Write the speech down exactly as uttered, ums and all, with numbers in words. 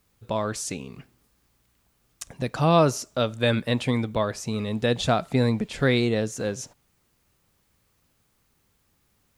bar scene. The cause of them entering the bar scene and Deadshot feeling betrayed as as